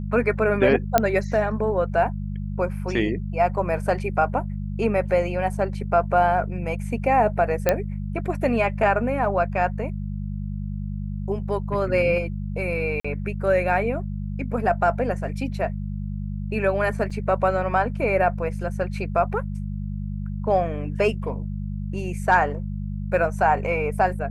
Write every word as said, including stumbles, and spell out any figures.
Porque por lo menos De- cuando yo estaba en Bogotá, pues fui sí, a comer salchipapa y me pedí una salchipapa méxica, al parecer, que pues tenía carne, aguacate, un poco ujú, de eh, pico de gallo y pues la papa y la salchicha. Y luego una salchipapa normal que era pues la salchipapa con bacon y sal, perdón, sal, eh, salsa.